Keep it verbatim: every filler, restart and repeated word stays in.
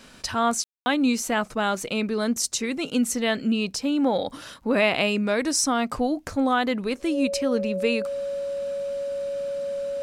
tasked by New South Wales Ambulance to the incident near Timor, where a motorcycle collided with a utility vehicle.